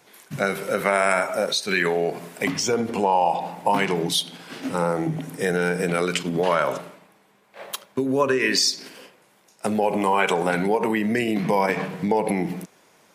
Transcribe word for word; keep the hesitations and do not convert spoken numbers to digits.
of, of our uh, study, or exemplar idols, um, in a, in a little while. But what is a modern idol then? What do we mean by modern